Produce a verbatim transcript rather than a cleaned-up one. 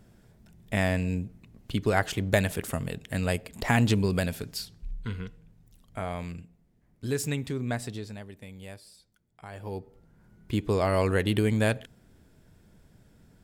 and people actually benefit from it, and like tangible benefits. Mm-hmm. Um, listening to the messages and everything, yes, I hope people are already doing that.